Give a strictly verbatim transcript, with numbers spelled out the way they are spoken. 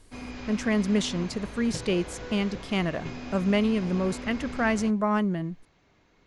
and transmission to the Free States and to Canada of many of the most enterprising bondmen